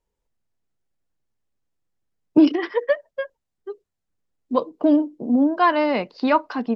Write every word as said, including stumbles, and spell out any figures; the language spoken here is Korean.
뭐, 공, 뭔가를 기억하기